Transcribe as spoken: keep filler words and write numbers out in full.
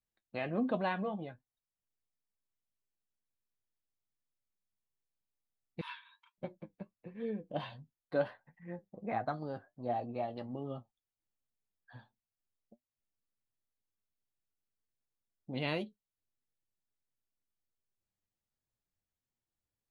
Gà nướng cơm lam đúng không nhỉ? Cơ, gà tắm mưa, gà gà dầm mưa. Mười hai.